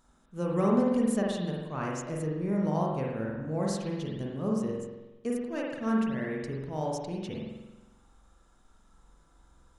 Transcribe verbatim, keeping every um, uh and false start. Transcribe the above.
The Roman conception of Christ as a mere lawgiver, more stringent than Moses, is quite contrary to Paul's teaching.